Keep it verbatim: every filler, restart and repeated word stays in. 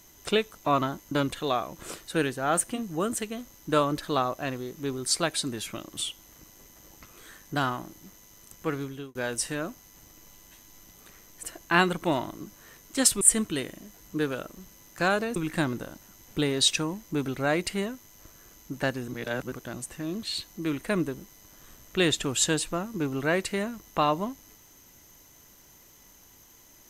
click on a don't allow. So it is asking once again don't allow. Anyway, we will select these ones. Now what we will do, guys, here and upon just simply we will cut it. We will come in the Play Store. We will write here, that is made up with things. We will come in the Play Store search bar. We will write here power